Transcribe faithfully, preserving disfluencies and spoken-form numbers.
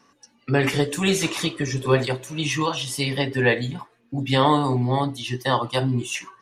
Malgré tous les écrits que je dois lire tous les jours, j'essayerai de la lire, ou bien au moins d'y jeter un regard minutieux.